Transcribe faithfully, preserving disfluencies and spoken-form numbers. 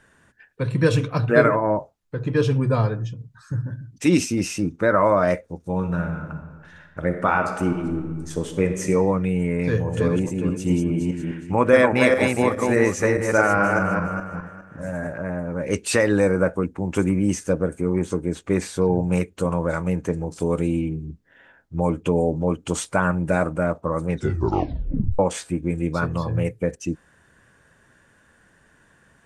Per chi piace, ah, per, Però per chi piace guidare, diciamo. sì, sì, sì, però ecco, con eh, reparti, sospensioni Sì, sì, motoristici moderni, ecco, forse senza eh, eh, eccellere da quel punto di vista, perché ho visto che sì. spesso mettono veramente motori molto, molto standard, Sì, probabilmente costi, quindi sì, vanno a sì. metterci